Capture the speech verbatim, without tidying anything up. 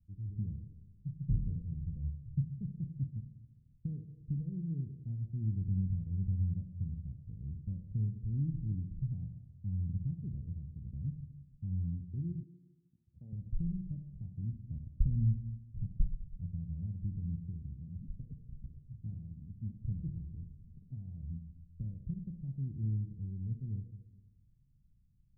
Because, yeah, it's the birthday of home today. So today we're, obviously within the title, we're talking about summer cocktails, but to briefly touch on the coffee that we have for today, um, it is called Tin Cup Coffee. That's Tin Cup. I've had a lot of people mishear me when I say it. Um, it's not Tin Cup Coffee. Um, but Tin Cup Coffee is a liquorless